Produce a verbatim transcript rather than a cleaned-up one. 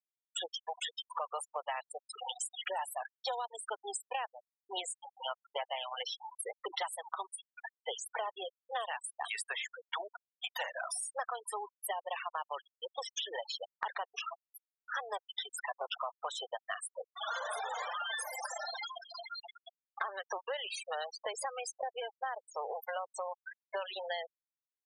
Sprzeciwu przeciwko gospodarce w niskich lasach. Działamy zgodnie z prawem. Niezmiennie odpowiadają leśnicy. Tymczasem konflikt w tej sprawie narasta. Jesteśmy tu i teraz. Na końcu ulicy Abrahama Boliny, tuż przy lesie. Arkadiusz Chomicki. Hanna Wilczycka po siedemnastej. Ale tu byliśmy w tej samej sprawie w marcu u wlotu Doliny